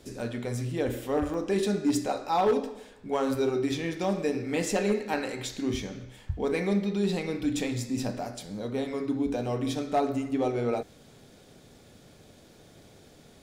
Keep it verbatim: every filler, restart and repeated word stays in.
As you can see here, first rotation, distal out. Once the rotation is done, then mesial in and extrusion. What I'm going to do is I'm going to change this attachment. Okay, I'm going to put an horizontal gingival bevel